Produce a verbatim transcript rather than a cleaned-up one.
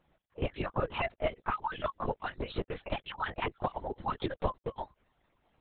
If you could have an hour-long conversation with anyone and what would you talk to?